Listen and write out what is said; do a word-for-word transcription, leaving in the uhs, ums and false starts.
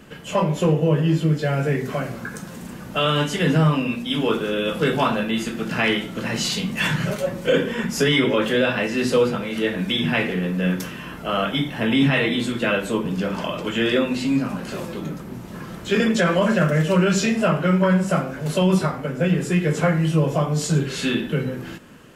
创作或艺术家这一块吗？呃，基本上以我的绘画能力是不太不太行的，所以我觉得还是收藏一些很厉害的人的，呃，一很厉害的艺术家的作品就好了。我觉得用欣赏的角度。其实你们讲王讲没错，就是欣赏跟观赏、收藏本身也是一个参与艺术的方式。是，对对。